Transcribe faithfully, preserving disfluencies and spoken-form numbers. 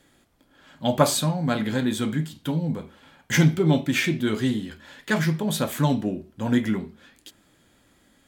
En passant, malgré les obus qui tombent, je ne peux m'empêcher de rire, car je pense à Flambeau, dans l'Aiglon,